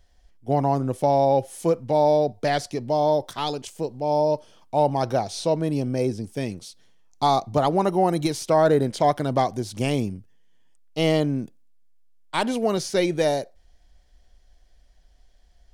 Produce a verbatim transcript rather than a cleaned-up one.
going on in the fall, football, basketball, college football. Oh my gosh, so many amazing things. Uh, but I want to go on and get started in talking about this game. And I just want to say that